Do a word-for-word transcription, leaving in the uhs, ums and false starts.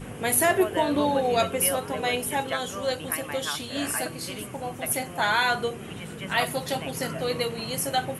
Mas sabe quando a pessoa também, sabe, na ajuda, consertou X, só que X ficou mal consertado, aí falou que já consertou e deu isso, dá pra